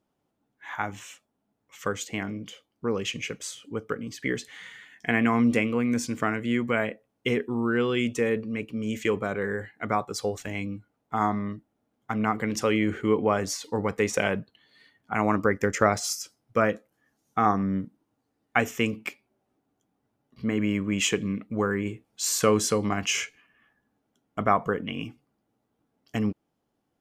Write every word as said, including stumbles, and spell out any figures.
have firsthand relationships with Britney Spears. And I know I'm dangling this in front of you, but it really did make me feel better about this whole thing. Um, I'm not going to tell you who it was or what they said. I don't want to break their trust, but um, I think maybe we shouldn't worry so, so much about Britney. And